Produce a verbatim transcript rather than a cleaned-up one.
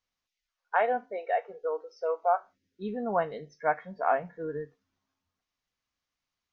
I don't think I can build a sofa, even when instructions are included.